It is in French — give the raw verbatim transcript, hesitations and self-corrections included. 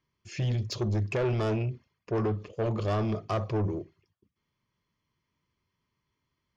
Filtre de Kalman pour le programme Apollo.